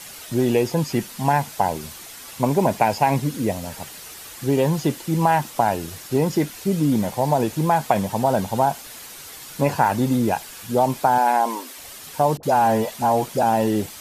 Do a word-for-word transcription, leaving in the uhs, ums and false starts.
relationship มากไปมันก็เหมือนตาช่างที่เอียงนะครับ relationship ที่มากไป relationship ที่ดีหมายความว่าอะไรที่มากไปหมายความว่าอะไรหมายความว่าในขาดีๆอ่ะยอมตามเข้าใจเอาใจ